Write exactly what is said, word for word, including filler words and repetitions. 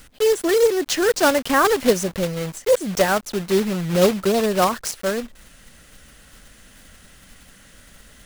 He is leaving the church on account of his opinions. His doubts would do him no good at Oxford.